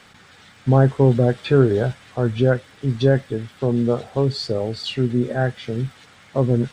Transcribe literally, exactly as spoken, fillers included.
Microbacteria are ejected from the host cells through the action of an